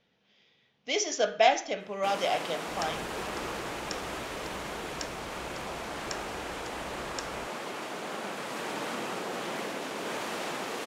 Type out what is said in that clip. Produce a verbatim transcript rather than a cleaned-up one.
This is the best tempura that I can find.